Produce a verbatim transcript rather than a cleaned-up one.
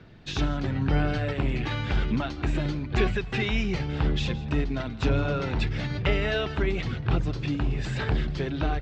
Shining bright, my eccentricity, she did not judge every puzzle piece, felt like